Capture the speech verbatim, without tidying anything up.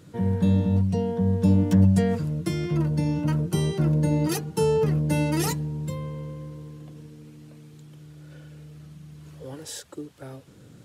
I want to scoop out